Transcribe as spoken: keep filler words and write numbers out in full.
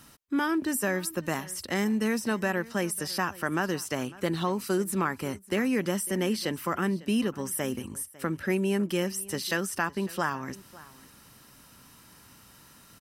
Mom deserves the best, and there's no better place to shop for Mother's Day than Whole Foods Market. They're your destination for unbeatable savings, from premium gifts to show-stopping flowers.